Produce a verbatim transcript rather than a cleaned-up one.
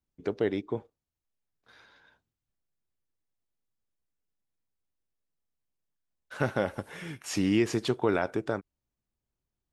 Perico. Sí, ese chocolate también.